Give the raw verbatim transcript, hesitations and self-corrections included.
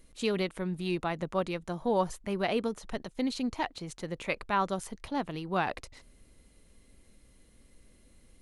Shielded from view by the body of the horse, they were able to put the finishing touches to the trick Baldos had cleverly worked.